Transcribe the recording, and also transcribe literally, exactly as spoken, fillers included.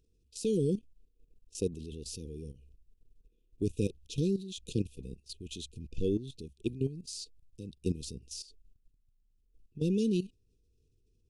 "Sir," said the little Savoyard, with that childish confidence which is composed of ignorance and innocence, "my money."